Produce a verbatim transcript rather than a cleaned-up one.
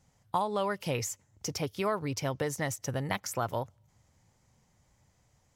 all lowercase, to take your retail business to the next level.